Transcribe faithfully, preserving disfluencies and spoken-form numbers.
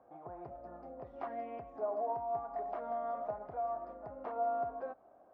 We wait in the streets, I walk, sometimes talk, but